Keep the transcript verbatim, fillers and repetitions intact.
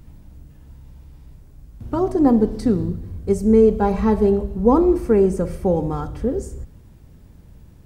Psalter number two is made by having one phrase of four matras